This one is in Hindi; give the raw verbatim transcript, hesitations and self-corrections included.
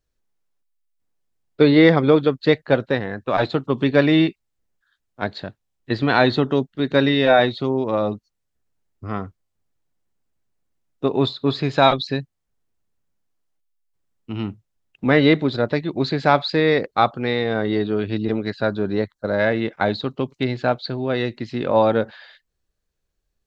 तो ये हम लोग जब चेक करते हैं तो आइसोटोपिकली, अच्छा, इसमें आइसोटोपिकली या आइसो, हाँ, तो उस उस हिसाब से, हम्म, मैं यही पूछ रहा था कि उस हिसाब से आपने अ, ये जो हीलियम के साथ जो रिएक्ट कराया, ये आइसोटोप के हिसाब से हुआ या किसी और?